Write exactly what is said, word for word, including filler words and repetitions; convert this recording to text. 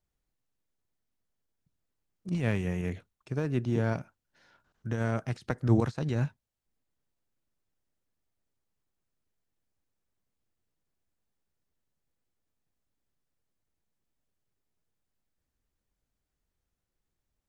Iya iya iya. Kita jadi ya udah expect the worst aja.